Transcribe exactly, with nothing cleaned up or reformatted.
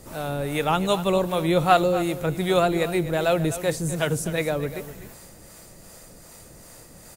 ఈ రామ్ గోపాల్ వర్మ వ్యూహాలు, ఈ ప్రతి వ్యూహాలు ఇవన్నీ ఇప్పుడు ఎలా డిస్కషన్స్ నడుస్తున్నాయి కాబట్టి